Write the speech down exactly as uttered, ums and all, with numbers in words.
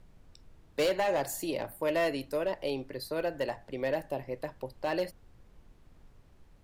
Beda García fue la editora e impresora de las primeras tarjetas postales